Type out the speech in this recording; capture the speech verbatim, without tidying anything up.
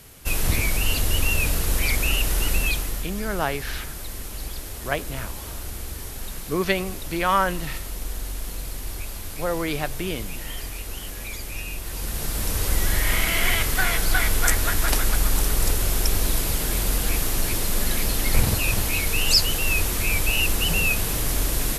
In your life right now, moving beyond where we have been,